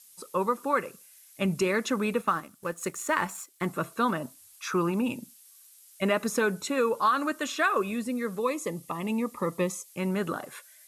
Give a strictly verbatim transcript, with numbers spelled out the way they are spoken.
over forty and dare to redefine what success and fulfillment truly mean. In episode two, on with the show, using your voice and finding your purpose in midlife.